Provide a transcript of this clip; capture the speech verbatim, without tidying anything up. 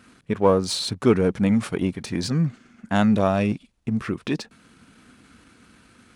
It was a good opening for egotism, and I improved it.